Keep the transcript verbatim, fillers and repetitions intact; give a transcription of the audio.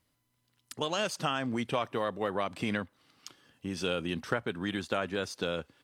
The last time we talked to our boy Rob Keener, he's uh, the intrepid Reader's Digest uh,